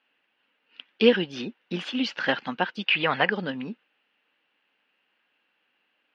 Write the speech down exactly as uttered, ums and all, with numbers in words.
Érudits, ils s'illustrèrent en particulier en agronomie.